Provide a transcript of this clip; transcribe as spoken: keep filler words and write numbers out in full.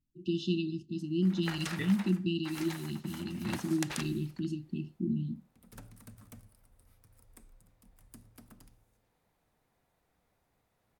piacere qualcosa del genere, sicuramente bere vediamo di fare, magari si può portare qualcosa a qualcuno.